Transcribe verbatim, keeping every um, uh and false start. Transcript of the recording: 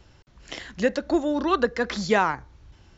для такого урода как я